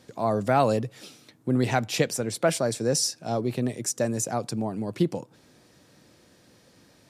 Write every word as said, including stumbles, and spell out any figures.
are valid, when we have chips that are specialized for this, uh, we can extend this out to more and more people.